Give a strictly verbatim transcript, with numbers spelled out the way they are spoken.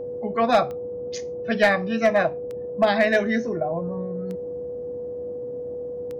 กูก็แบบพยายามที่จะแบบมาให้เร็วที่สุดแล้วมึง